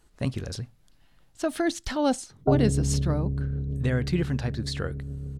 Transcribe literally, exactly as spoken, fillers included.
Thank you, Leslie. So first, tell us, what is a stroke? There are two different types of stroke.